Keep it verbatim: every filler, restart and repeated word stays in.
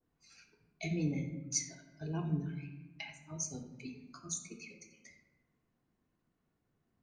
Eminent alumni have also been constituted.